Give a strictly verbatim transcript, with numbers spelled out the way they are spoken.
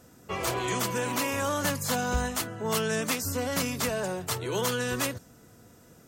You beg me all the time, won't let me say yeah. You won't let me